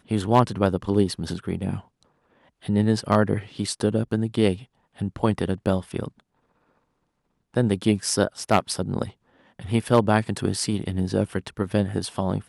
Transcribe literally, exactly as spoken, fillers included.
He's wanted by the police, Missus Greenough." And in his ardor he stood up in the gig and pointed at Belfield. Then the gig stopped suddenly, and he fell back into his seat in his effort to prevent his falling